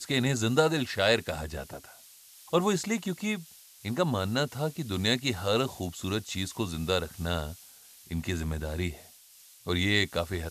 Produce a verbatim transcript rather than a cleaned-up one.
اس کے انہیں زندہ دل شاعر کہا جاتا تھا، اور وہ اس لیے کیونکہ ان کا ماننا تھا کہ دنیا کی ہر خوبصورت چیز کو زندہ رکھنا ان کی ذمہ داری ہے، اور یہ کافی حد